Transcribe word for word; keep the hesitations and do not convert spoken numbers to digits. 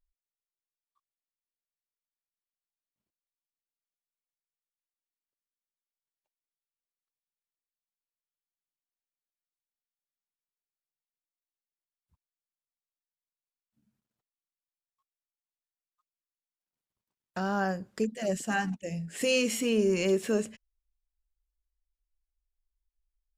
Ah, qué interesante. Sí, sí, eso es.